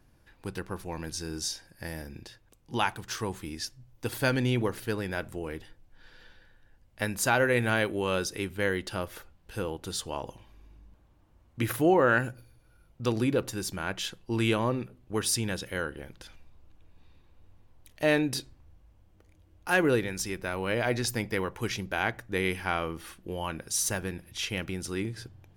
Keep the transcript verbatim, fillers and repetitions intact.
with their performances and lack of trophies. The Femini were filling that void. And Saturday night was a very tough pill to swallow. Before the lead up to this match, Lyon were seen as arrogant. And I really didn't see it that way. I just think they were pushing back. They have won seven Champions Leagues